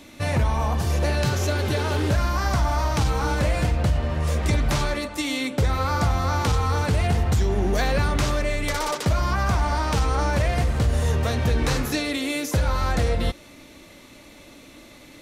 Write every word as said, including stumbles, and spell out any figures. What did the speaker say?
E lasciati andare, che il cuore ti cade giù e l'amore riappare, va in tendenza e risale di